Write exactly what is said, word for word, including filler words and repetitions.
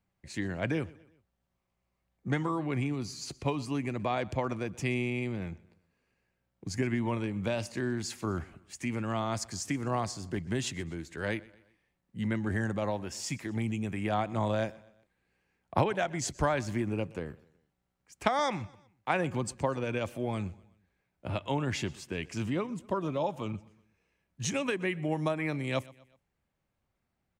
next year. I do. Remember when he was supposedly going to buy part of that team and was going to be one of the investors for Stephen Ross? Because Stephen Ross is a big Michigan booster, right? You remember hearing about all this secret meeting at the yacht and all that? I would not be surprised if he ended up there. Tom, I think, wants part of that F one uh, ownership stake. Because if he owns part of the Dolphins, did you know they made more money on the F